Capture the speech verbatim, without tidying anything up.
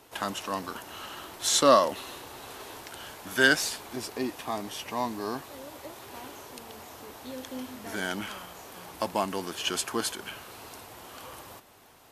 times stronger. So this is eight times stronger than a bundle that's just twisted.